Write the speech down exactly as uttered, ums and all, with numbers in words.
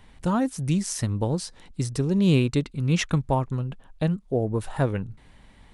Thus, these symbols is delineated in each compartment an orb of heaven.